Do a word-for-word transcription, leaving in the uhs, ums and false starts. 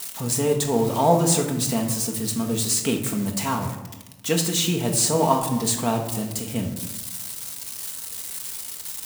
Hosea told all the circumstances of his mother's escape from the tower, just as she had so often described them to him.